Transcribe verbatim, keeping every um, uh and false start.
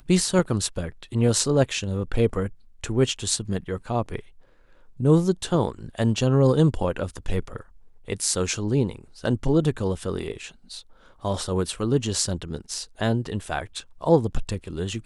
Be circumspect in your selection of a paper to which to submit your copy. Know the tone and general import of the paper, its social leanings and political affiliations, also its religious sentiments, and, in fact, all the particulars you